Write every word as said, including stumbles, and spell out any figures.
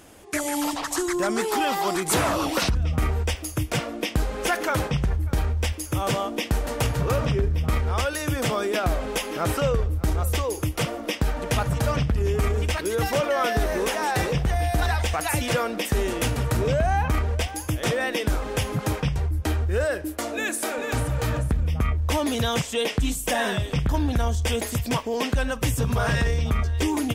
Damn me clear for the girl. Check up. Mama. Okay. Now leave it for you. Now so, now so. The party don't take. We follow on the go. Party don't take. Yeah. Are you ready now? Yeah. Listen, listen. Coming out straight this time. Coming out straight, it's my own kind of peace of mind.